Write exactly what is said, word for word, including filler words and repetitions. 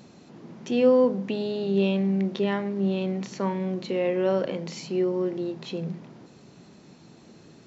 Teo Bee Yen Giam Yean Song Gerald and Siow Lee Chin